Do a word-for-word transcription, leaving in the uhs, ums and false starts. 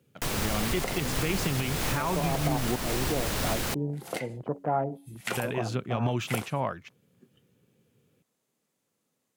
It, it's basically how do you work that is emotionally charged.